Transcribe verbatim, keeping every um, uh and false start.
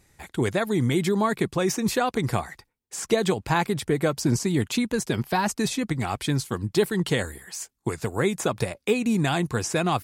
with every major marketplace and shopping cart. Schedule package pickups and see your cheapest and fastest shipping options from different carriers. With rates up to eighty-nine percent off